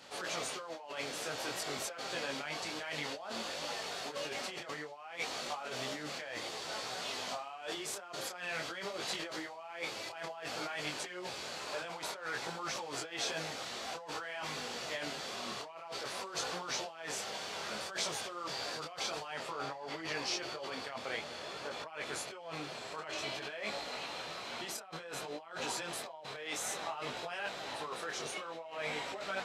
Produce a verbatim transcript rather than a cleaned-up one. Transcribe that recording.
Friction stir welding since its inception in nineteen ninety-one with the T W I out of the U K. Uh, E S A B signed an agreement with T W I, finalized in ninety-two, and then we started a commercialization program and brought out the first commercialized friction stir production line for a Norwegian shipbuilding company. The product is still in production today. E S A B is the largest install base on the planet for friction stir welding equipment.